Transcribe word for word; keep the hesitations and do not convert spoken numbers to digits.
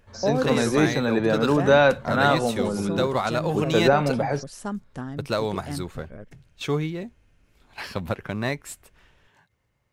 السينكرونايزيشن اللي بيعملوه ده تناغم على يوتيوب بتدوروا على اغنيه بتلاقوها محذوفه. شو هي؟ رح اخبركم نيكست.